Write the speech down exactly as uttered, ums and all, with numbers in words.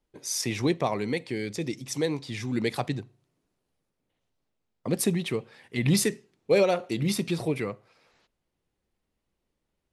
C'est joué par le mec, euh, tu sais, des X-Men qui joue le mec rapide. En fait, c'est lui, tu vois. Et lui, c'est. Ouais, voilà. Et lui, c'est Pietro, tu vois.